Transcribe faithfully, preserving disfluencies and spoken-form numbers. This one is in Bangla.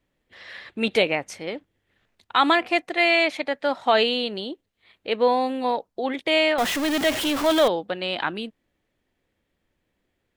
মিটে গেছে। আমার ক্ষেত্রে সেটা তো হয়ইনি। এবং উল্টে অসুবিধাটা কি হলো, মানে আমি